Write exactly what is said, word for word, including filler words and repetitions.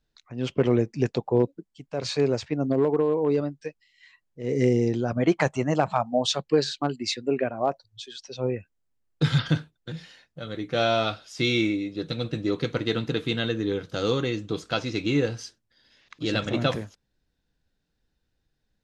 años, pero le, le tocó quitarse la espina. No logró, obviamente. Eh, eh, la América tiene la famosa, pues, maldición del garabato. No sé si usted sabía. América, sí, yo tengo entendido que perdieron tres finales de Libertadores, dos casi seguidas. Y el América, Exactamente.